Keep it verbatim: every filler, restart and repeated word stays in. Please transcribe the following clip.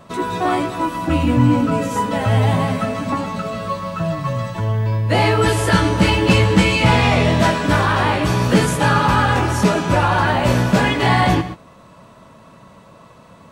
to fight for freedom in this land. There was something in the air that night, the stars were bright.